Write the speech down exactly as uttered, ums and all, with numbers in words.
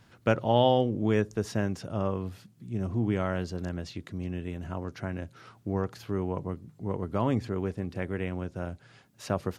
but all with the sense of, you know, who we are as an M S U community and how we're trying to work through what we're what we're going through with integrity and with a self-reflection